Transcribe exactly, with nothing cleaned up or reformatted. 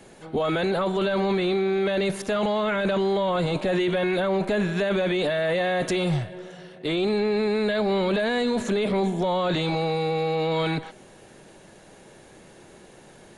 ومن أظلم ممن افترى على الله كذبا أو كذب بآياته إنه لا يفلح الظالمون.